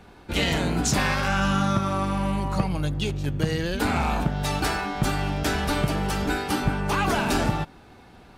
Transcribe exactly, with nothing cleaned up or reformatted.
In town, coming to get you, baby.